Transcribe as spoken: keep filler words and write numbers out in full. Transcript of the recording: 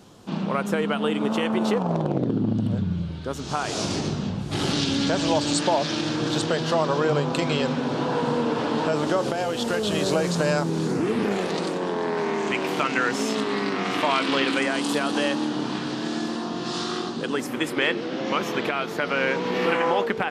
What I tell you about leading the championship? Doesn't pay. Hasn't lost a spot. He's just been trying to reel in Kingy, and as we've got Bowie stretching his legs now. Big thunderous five litre V eights out there. At least for this man, most of the cars have a little bit more capacity.